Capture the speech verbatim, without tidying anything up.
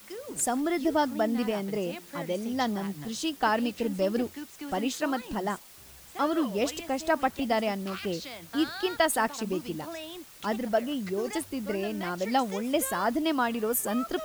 ಸಮೃದ್ಧವಾಗಿ ಬಂದಿದೆ ಅಂದ್ರೆ ಅದೆಲ್ಲ ನಮ್ ಕೃಷಿ ಕಾರ್ಮಿಕರ ಬೆವರು, ಪರಿಶ್ರಮದ ಫಲ. ಅವರು ಎಷ್ಟು ಕಷ್ಟಪಟ್ಟಿದ್ದಾರೆ ಅನ್ನೋಕೆ ಇದಕ್ಕಿಂತ ಸಾಕ್ಷಿ ಬೇಕಿಲ್ಲ. ಅದ್ರ ಬಗ್ಗೆ ಯೋಚಿಸ್ತಿದ್ರೆ ನಾವೆಲ್ಲ ಒಳ್ಳೆ ಸಾಧನೆ ಮಾಡಿರೋ ಸಂತೃಪ್ತಿ